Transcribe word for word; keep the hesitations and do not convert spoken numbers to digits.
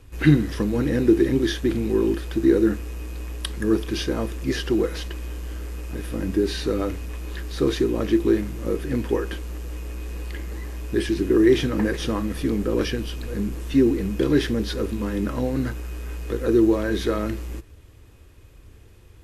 from one end of the English-speaking world to the other, north to south, east to west. I find this uh, sociologically of import. This is a variation on that song, a few embellishments, and few embellishments of mine own, but otherwise uh,